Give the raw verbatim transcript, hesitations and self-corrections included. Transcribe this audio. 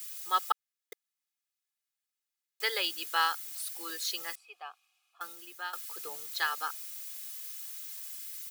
ꯃꯄꯥꯟꯗ ꯂꯩꯔꯤꯕ ꯁ꯭ꯀꯨꯜꯁꯤꯡ ꯑꯁꯤꯗ ꯐꯪꯂꯤꯕ ꯈꯨꯗꯣꯡꯆꯥꯕ